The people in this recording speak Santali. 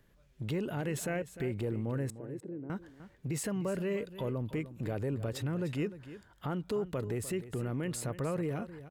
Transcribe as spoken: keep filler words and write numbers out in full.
ᱜᱮᱞ ᱟᱨᱮ ᱥᱟᱭ ᱯᱮᱜᱮᱞ ᱢᱚᱬᱮ ᱥᱟᱹᱦᱤᱛ ᱨᱮᱱᱟᱜ ᱰᱤᱥᱮᱢᱵᱚᱨ ᱨᱮ ᱚᱞᱤᱢᱯᱤᱠ ᱜᱟᱫᱮᱞ ᱵᱟᱪᱷᱱᱟᱣ ᱞᱟᱹᱜᱤᱫ ᱟᱱᱛᱚ ᱯᱨᱟᱫᱮᱥᱤᱠ ᱴᱩᱨᱱᱟᱢᱮᱱᱴ ᱥᱟᱯᱲᱟᱣ ᱨᱮᱭᱟᱜ